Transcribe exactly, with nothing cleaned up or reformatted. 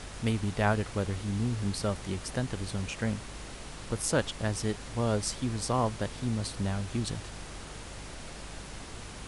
Maybe doubted whether he knew himself the extent of his own strength, but such as it was he resolved that he must now use it.